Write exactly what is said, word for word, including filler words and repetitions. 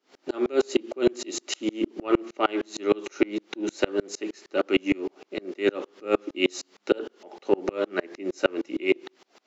Number sequence is T one five zero three two seven six W and date of birth is third October nineteen seventy-eight.